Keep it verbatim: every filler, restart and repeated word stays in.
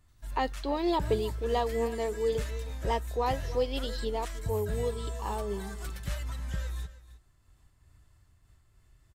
Actuó en la película Wonder Wheel, la cual fue dirigida por Woody Allen.